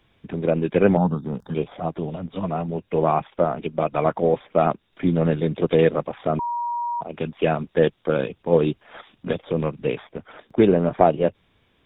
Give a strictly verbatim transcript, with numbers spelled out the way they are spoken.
un grande terremoto che è stato una zona molto vasta che va dalla costa fino nell'entroterra, passando a Gaziantep e poi verso nord-est. Quella è una faglia